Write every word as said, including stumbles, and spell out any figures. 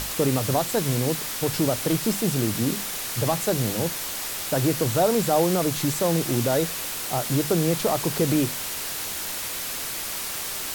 ktorý má dvadsať minút, počúva tritisíc ľudí, dvadsať minút, tak je to veľmi zaujímavý číselný údaj a je to niečo ako keby